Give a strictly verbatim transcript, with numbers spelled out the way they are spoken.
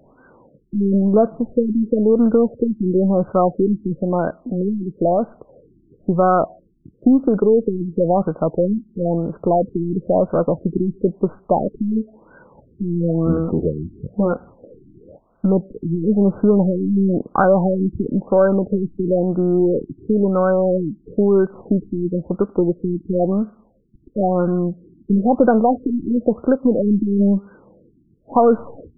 Die letzte Show, die ich erleben durfte, von dem her, ich war auf jeden Fall schon mal mega geflasht. Sie war viel, viel größer, als ich erwartet hatte. Und ich glaube, sie würde aus, war auch die größte Bestattung. Mit riesigen vielen Händen, alle Hallen voll mit Herstellern, die viele neue Tools, Features und Produkte geführt haben. Und ich hatte dann gleichzeitig das Glück, mit einem Haus